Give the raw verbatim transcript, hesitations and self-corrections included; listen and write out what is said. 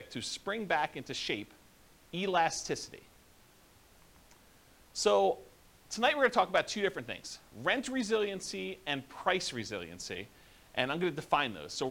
to spring back into shape, elasticity. So tonight we're going to talk about two different things, rent resiliency and price resiliency, and I'm going to define those. So